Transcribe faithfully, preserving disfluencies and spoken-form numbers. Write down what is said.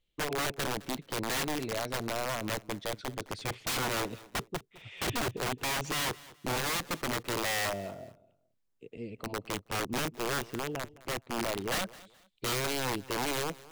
no voy a permitir que nadie le haga nada a Michael Jackson porque soy fan de él. Entonces, nuevamente como que la, eh, como que el no el poder, sino la popularidad que él tenía